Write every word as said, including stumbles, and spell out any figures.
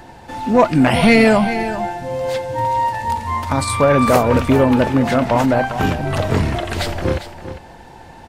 What in the hell? I swear to God, if you don't let me jump on that